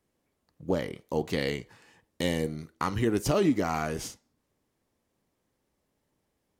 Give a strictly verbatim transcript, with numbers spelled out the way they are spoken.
way, okay? And I'm here to tell you guys,